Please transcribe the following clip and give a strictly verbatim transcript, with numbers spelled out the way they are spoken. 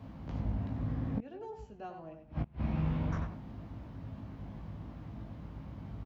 Вернулся домой.